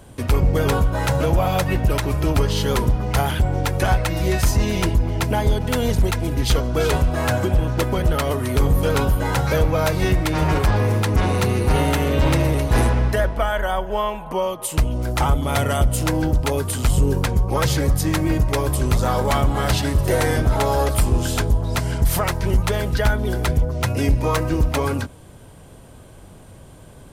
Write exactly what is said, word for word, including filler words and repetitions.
No, I'll be talking to a show. Ah, that B A C. Now your doings make me the shock bell. We move the point now, real. And why you need the para one bottle, Amara two bottles. So one shit three bottles, Awama shit ten bottles. Franklin Benjamin in Bondo Bondo.